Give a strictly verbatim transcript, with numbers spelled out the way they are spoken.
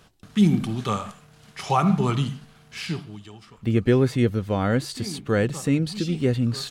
病毒的传播力似乎有所。The ability of the virus to spread seems to be getting